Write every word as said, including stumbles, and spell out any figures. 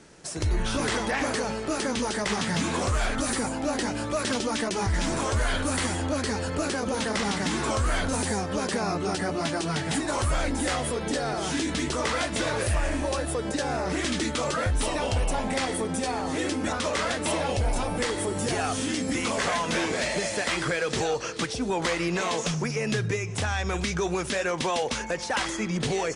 Placa, placa, placa, placa. Placa, placa, placa, placa, placa. Placa, placa, placa, placa, placa. Placa, placa, placa, placa, placa. See that fine girl for there, she be correct. See that fine boy for there, him be correct. See that better guy for there, him be correct. See that better babe for there, she be correct. Mister Incredible, but you already know we in the big time and we going federal. A Chalk City boy,